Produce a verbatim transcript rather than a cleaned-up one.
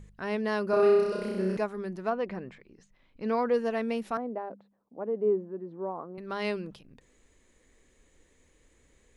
I am now going to look into the government of other countries, in order that I may find out what it is that is wrong in my own kingdom.